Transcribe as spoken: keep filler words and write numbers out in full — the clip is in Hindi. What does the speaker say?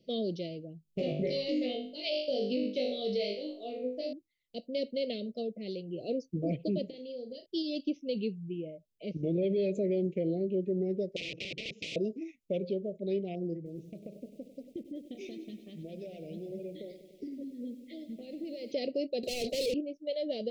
हो जाएगा। नाम का एक गिफ्ट जमा हो जाएगा और सब अपने अपने नाम का उठा लेंगे और उसको उसको पता नहीं होगा कि ये किसने गिफ्ट दिया है। मुझे भी ऐसा गेम खेलना है, क्योंकि मैं क्या करूँगा सारी पर्चों पर अपना ही नाम लिख दूंगा। मजा आ रहा है मेरे को। और फिर एचआर को ही पता होता है, लेकिन इसमें ना ज्यादा